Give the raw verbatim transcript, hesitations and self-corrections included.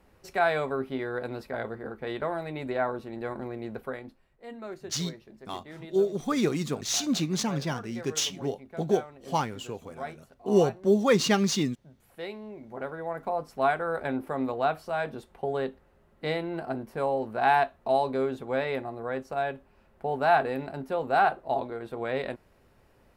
this guy over here and this guy over here. Okay, you don't really need the hours and you don't really need the frames. 机啊，我会有一种心情上下的一个起落。不过话又说回来了，我不会相信 thing, whatever you want to call it, slider, and from the left side, just pull it in until that all goes away, and on the right side, pull that in until that all goes away. And